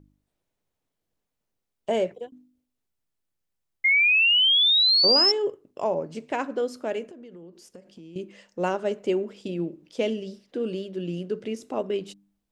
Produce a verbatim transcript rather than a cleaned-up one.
É, pra- lá eu, ó, de carro dá uns quarenta minutos daqui. Lá vai ter um rio que é lindo, lindo, lindo, principalmente.